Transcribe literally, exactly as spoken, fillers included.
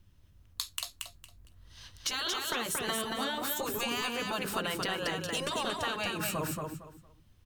Jollof rice na one food wey everybody for Naija like, e no matter where you from.